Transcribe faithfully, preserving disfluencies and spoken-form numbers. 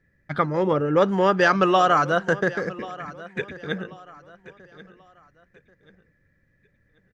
حكم عمر الواد مواب يا عم الأقرع ده.